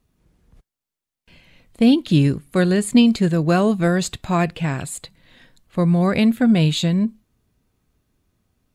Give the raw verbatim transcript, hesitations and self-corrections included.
Thank you for listening to the Well-Versed podcast. For more information,